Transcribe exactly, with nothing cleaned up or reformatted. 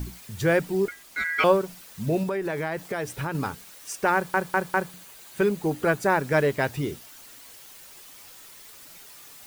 जयपुर और मुम्बई लगायतका स्थानमा स्टार फिल्मको प्रचार गरेका थिए।